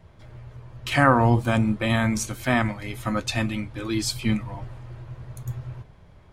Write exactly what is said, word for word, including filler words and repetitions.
Carol then bans the family from attending Billy's funeral.